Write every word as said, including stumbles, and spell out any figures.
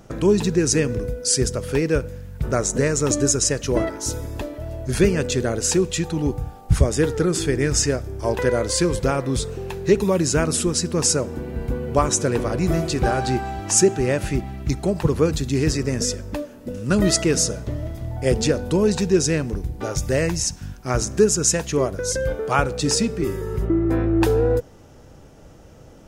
dois de dezembro, sexta-feira, das dez às dezessete horas. Venha tirar seu título, fazer transferência, alterar seus dados, regularizar sua situação. Basta levar identidade, C P F e comprovante de residência. Não esqueça, é dia dois de dezembro, das dez às dezessete horas. Participe!